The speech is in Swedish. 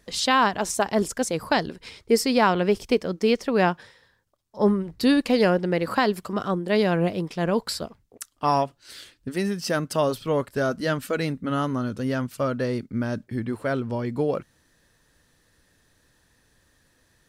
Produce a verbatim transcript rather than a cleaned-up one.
kär, alltså så här, älska sig själv. Det är så jävla viktigt, och det tror jag, om du kan göra det med dig själv kommer andra göra det enklare också. Ja, det finns ett känt talspråk, det är att jämför dig inte med någon annan utan jämför dig med hur du själv var igår.